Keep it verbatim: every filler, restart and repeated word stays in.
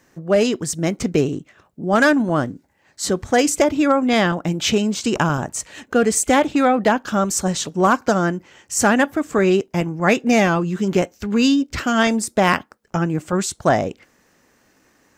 the way it was meant to be, one-on-one. So play Stat Hero now and change the odds. Go to stathero.com slash locked on, sign up for free, and right now you can get three times back on your first play.